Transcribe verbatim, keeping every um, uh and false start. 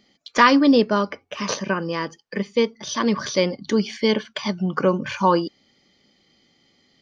Dau wynebog, cell-raniad, ruffydd, Llanuwchlyn, dwyffurf, cefngrwm, rhoi.